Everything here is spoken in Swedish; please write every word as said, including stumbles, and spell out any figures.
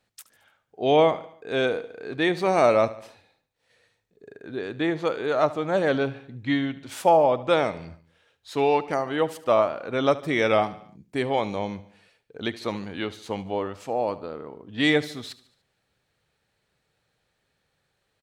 Och eh, det är så här att det är så, alltså när det gäller Gud Fadern så kan vi ofta relatera till honom liksom just som vår fader. Och Jesus